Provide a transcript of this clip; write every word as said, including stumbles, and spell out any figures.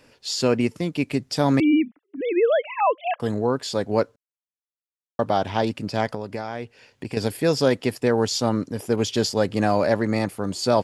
So do you think you could tell me maybe like how tackling works, like what about how you can tackle a guy? Because it feels like if there were some, if there was just like, you know, every man for himself,